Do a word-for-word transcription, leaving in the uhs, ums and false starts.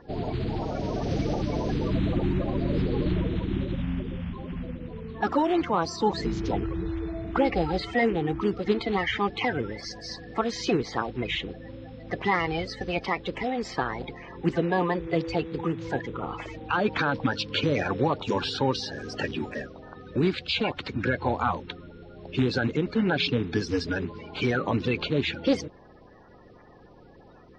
According to our sources, General, Gregor has flown in a group of international terrorists for a suicide mission. The plan is for the attack to coincide with the moment they take the group photograph. I can't much care what your sources tell you, El. We've checked Greco out. He is an international businessman here on vacation. His